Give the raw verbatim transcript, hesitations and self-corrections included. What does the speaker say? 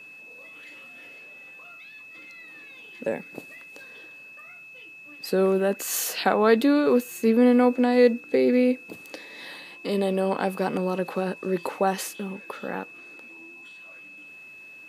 There. So that's how I do it with even an open-eyed baby. And I know I've gotten a lot of que requests. Oh crap.